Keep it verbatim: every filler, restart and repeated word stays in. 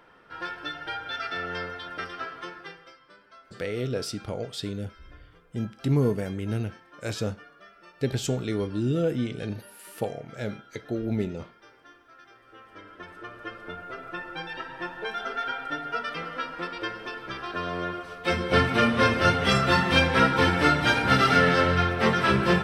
Tilbage, lad os sige et par år senere, jamen, det må jo være minderne. Altså, den person lever videre i en eller anden form af, af gode minder.